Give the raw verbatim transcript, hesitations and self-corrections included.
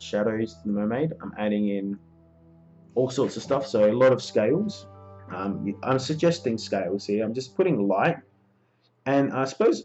shadows to the mermaid. I'm adding in all sorts of stuff, so a lot of scales. Um, I'm suggesting scales here. I'm just putting light, and I suppose